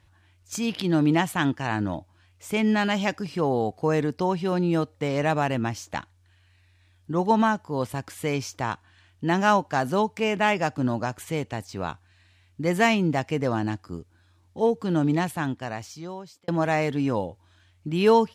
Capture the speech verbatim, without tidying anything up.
地域の皆さんからのせんななひゃくひょうを超える投票によって選ばれました。ロゴマークを作成した長岡造形大学の学生たちは、デザインだけではなく、多くの皆さんから使用してもらえるよう、利用